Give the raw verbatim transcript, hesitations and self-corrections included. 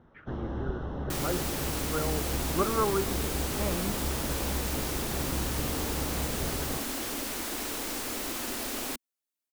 tree. Your, your life will literally change.